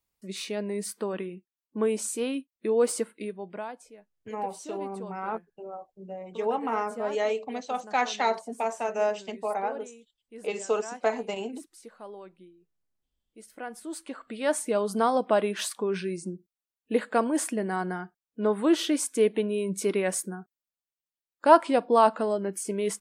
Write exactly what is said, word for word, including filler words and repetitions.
священной истории. Моисей, Iosif e его bratья. Nossa, eu amava, eu amava. E aí começou a ficar chato com o passar das temporadas. Eles foram se perdendo. Из французских пьес я узнала парижскую жизнь. Легкомысленна она, но в высшей степени интересна. Как я плакала над семейством